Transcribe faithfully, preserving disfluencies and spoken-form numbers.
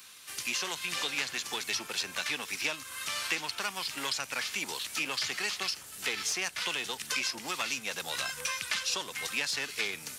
Y solo cinco días después de su presentación oficial, te mostramos los atractivos y los secretos del SEAT Toledo y su nueva línea de moda. Solo podía ser en